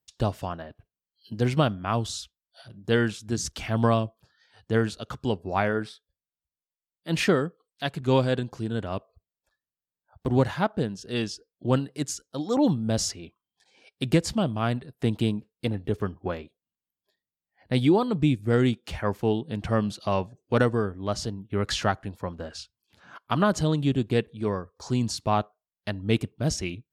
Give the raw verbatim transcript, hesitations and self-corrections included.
stuff on it. There's my mouse. There's this camera. There's a couple of wires. And sure, I could go ahead and clean it up. But what happens is when it's a little messy, it gets my mind thinking in a different way. Now, you want to be very careful in terms of whatever lesson you're extracting from this. I'm not telling you to get your clean spot and make it messy.